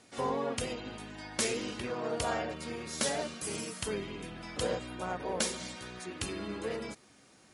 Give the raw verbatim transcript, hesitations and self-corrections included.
for me. Gave your life to set me free. Lift my voice to you in